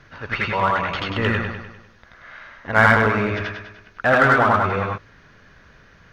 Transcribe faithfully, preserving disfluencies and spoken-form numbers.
the people I know can do. And I believe every one of you